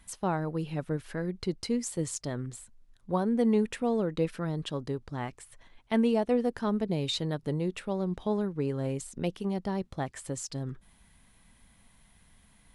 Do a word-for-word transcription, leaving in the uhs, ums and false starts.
Thus far, we have referred to two systems, one the neutral or differential duplex, and the other the combination of the neutral and polar relays, making a diplex system.